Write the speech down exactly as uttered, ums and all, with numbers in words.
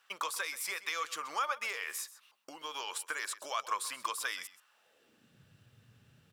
cinco seis siete ocho nueve uno cero uno dos tres cuatro cinco seis